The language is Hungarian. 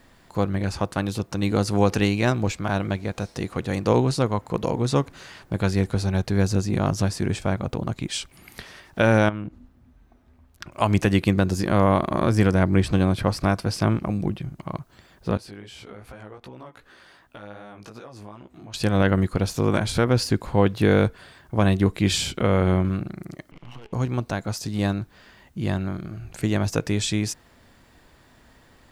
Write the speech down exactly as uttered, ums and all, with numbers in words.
akkor még ez hatványozottan igaz volt régen, most már megértették, hogy ha én dolgozok, akkor dolgozok, meg azért köszönhető ez az ilyen zajszűrős válogatónak is. Um, amit egyébként bent az, a, az irodában is nagyon nagy hasznát veszem, amúgy a zajszűrős fejhallgatónak. Uh, tehát az van, most jelenleg, amikor ezt az adást felvesszük, hogy uh, van egy jó kis, uh, hogy mondták azt, hogy ilyen, ilyen figyelmeztetési